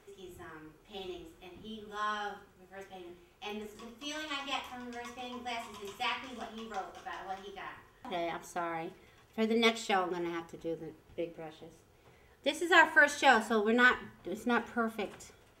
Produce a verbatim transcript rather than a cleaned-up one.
his um, paintings, and he loved reverse painting. And this, the feeling I get from reverse painting class is exactly what he wrote about what he got. Okay, I'm sorry. For the next show, I'm going to have to do the big brushes. This is our first show, so we're not, it's not perfect.